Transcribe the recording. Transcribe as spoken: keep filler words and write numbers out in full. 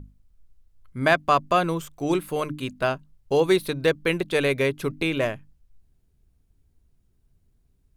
ਮੈਂ ਪਾਪਾ ਨੂੰ school phone ਕੀਤਾ, ਉਹ ਵੀ ਸਿੱਧੇ ਪਿੰਡ ਚਲੇ ਗਏ ਛੁੱਟੀ ਲੈ.